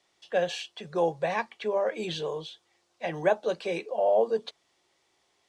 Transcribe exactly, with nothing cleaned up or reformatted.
ask us to go back to our easels and replicate all the